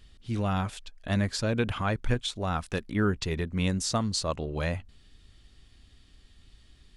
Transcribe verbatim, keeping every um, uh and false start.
He laughed, an excited high-pitched laugh that irritated me in some subtle way.